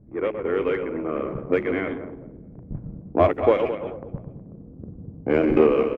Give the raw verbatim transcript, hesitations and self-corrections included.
Get up there, they can, uh, they can ask a lot of questions. And, uh,